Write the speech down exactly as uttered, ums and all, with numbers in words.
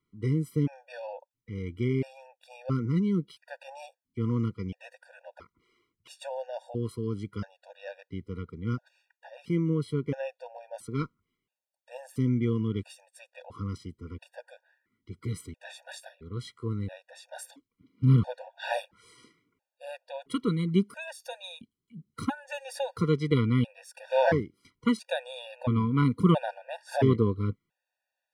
伝染病、えー、原因菌は何をきっかけに世の中に出てくるのか、貴重な放送時間に取り上げていただくには大変申し訳ないと思いますが、伝染病の歴史についてお話しいただきたくリクエストいたしました。よろしくお願いいたしますと。なるほど。はい。えっと、ちょっとね、リクエストに完全にそう形ではないんですけど、はい、確かにこの、まあ、コロナのね、騒動があって、